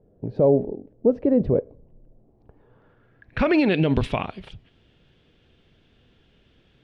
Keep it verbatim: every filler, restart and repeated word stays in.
So let's get into it. Coming in at number five,